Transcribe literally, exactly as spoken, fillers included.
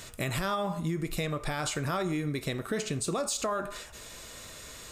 and how you became a pastor and how you even became a Christian. So let's start